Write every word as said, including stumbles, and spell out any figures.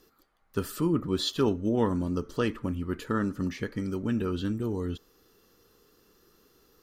The food was still warm on the plate when he returned from checking the windows indoors.